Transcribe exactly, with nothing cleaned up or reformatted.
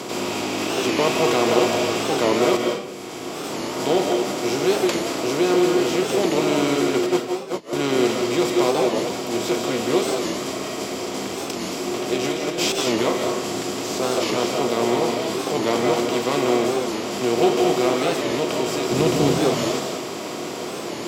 J'ai pas un programme là, programme là. Donc je vais, je vais, je vais prendre le, le, le BIOS, pardon, le circuit BIOS, et je vais chercher là. C'est un programmeur, programmeur qui va nous, nous reprogrammer notre, notre